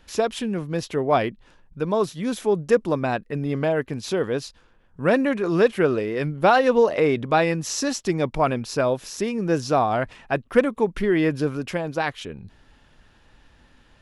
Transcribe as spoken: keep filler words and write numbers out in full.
exception of Mister White, the most useful diplomat in the American service, rendered literally invaluable aid by insisting upon himself seeing the Tsar at critical periods of the transaction.